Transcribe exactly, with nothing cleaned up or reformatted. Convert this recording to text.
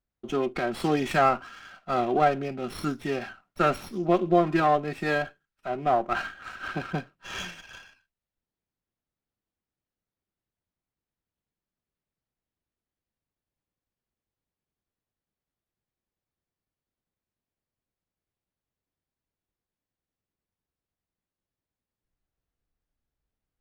就感受一下呃外面的世界，暂时忘忘掉那些烦恼吧。